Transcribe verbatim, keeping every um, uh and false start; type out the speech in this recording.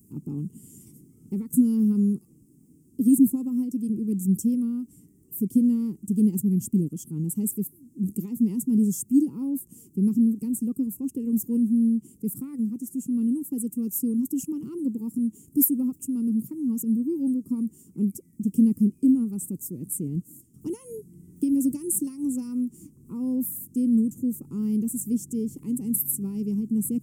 abbauen. Erwachsene haben riesen Vorbehalte gegenüber diesem Thema. Für Kinder, die gehen da erstmal ganz spielerisch ran. Das heißt, wir greifen erstmal dieses Spiel auf, wir machen ganz lockere Vorstellungsrunden, wir fragen, hattest du schon mal eine Notfallsituation, hast du schon mal einen Arm gebrochen, bist du überhaupt schon mal mit dem Krankenhaus in Berührung gekommen? Und die Kinder können immer was dazu erzählen. Und dann gehen wir so ganz langsam auf den Notruf ein, das ist wichtig, eins eins zwei, wir halten das sehr